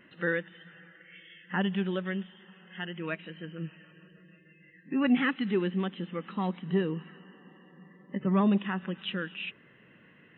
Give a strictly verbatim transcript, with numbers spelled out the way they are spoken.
spirits, how to do deliverance, how to do exorcism. We wouldn't have to do as much as we're called to do at the Roman Catholic Church.